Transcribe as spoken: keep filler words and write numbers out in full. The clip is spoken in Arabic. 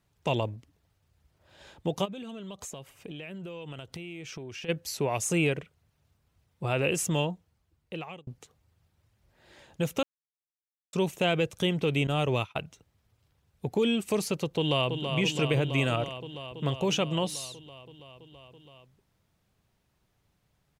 طلب. مقابلهم المقصف اللي عنده مناقيش وشيبس وعصير، وهذا اسمه العرض. نفترض مصروف ثابت قيمته دينار واحد، وكل فرصة الطلاب بيشتروا بهالدينار منقوشة بنص